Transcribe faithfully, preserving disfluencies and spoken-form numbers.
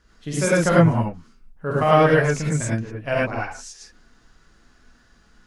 She says come home. Her father has consented at last.